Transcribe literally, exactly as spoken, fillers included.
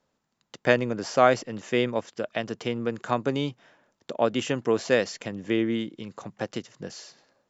depending on the size and fame of the entertainment company the audition process can vary in competitiveness